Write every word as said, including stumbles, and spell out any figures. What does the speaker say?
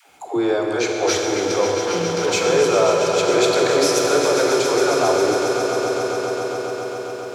Ďakujem, vieš, pošli mi to. Čo je za, čo vieš, to keby si stretol takého človeka na ulici,